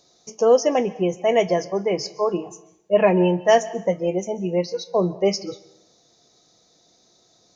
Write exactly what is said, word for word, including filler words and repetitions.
Esto se manifiesta en hallazgos de escorias, herramientas y talleres en diversos contextos.